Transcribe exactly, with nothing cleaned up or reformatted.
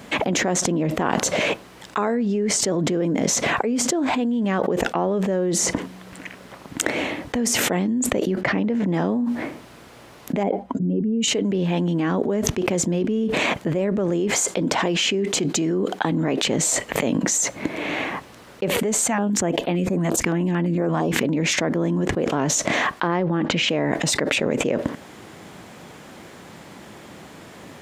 and trusting your thoughts. Are you still doing this? Are you still hanging out with all of those, those friends that you kind of know that maybe you shouldn't be hanging out with because maybe their beliefs entice you to do unrighteous things? If this sounds like anything that's going on in your life and you're struggling with weight loss, I want to share a scripture with you.